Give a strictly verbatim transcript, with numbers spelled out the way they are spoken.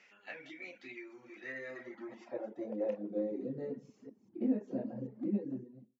I'm giving it to you. Then you do this kind of thing. Yeah, the bag, and then it's, it hurts lah. It hurts, doesn't it?